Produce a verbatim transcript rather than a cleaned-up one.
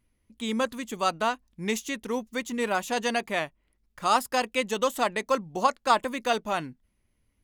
ਕੀਮਤ ਵਿੱਚ ਵਾਧਾ ਨਿਸ਼ਚਿਤ ਰੂਪ ਵਿੱਚ ਨਿਰਾਸ਼ਾਜਨਕ ਹੈ, ਖ਼ਾਸ ਕਰਕੇ ਜਦੋਂ ਸਾਡੇ ਕੋਲ ਬਹੁਤ ਘੱਟ ਵਿਕਲਪ ਹਨ।